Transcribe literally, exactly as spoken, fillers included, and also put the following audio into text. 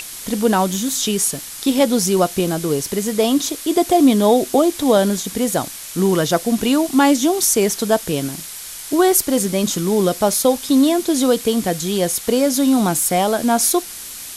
Tribunal de Justiça, que reduziu a pena do ex-presidente e determinou oito anos de prisão. Lula já cumpriu mais de um sexto da pena. O ex-presidente Lula passou quinhentos e oitenta dias preso em uma cela na Suprema